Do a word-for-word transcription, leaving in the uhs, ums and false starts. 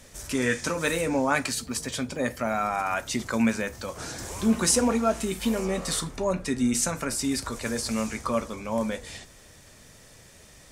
che troveremo anche su PlayStation tre fra circa un mesetto. Dunque siamo arrivati finalmente sul ponte di San Francisco, che adesso non ricordo il nome.